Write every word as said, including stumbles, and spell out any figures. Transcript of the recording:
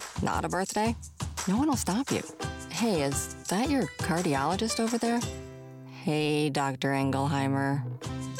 not a birthday, no one will stop you. Hey, is that your cardiologist over there? Hey, Doctor Engelheimer.